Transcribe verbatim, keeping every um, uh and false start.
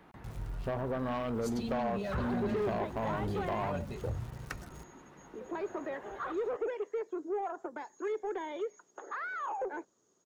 सहगना Lalita श्रीविशाखान्विताः. You play from there. You can mix this with water for about three or four days. Ow!